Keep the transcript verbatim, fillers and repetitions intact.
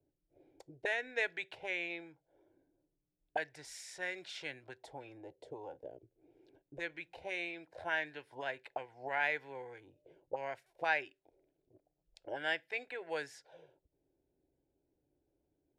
Then there became a dissension between the two of them. There became kind of like a rivalry or a fight. And I think it was